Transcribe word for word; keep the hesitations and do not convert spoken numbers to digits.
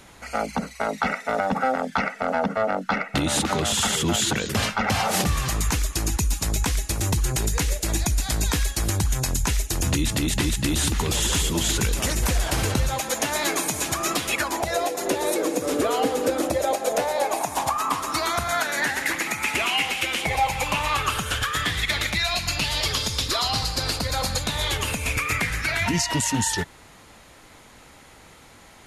Disko susret. Dis, dis, dis, disko susret. Disko susret.